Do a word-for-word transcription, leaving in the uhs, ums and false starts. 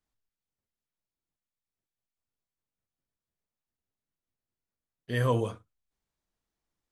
ايه هو؟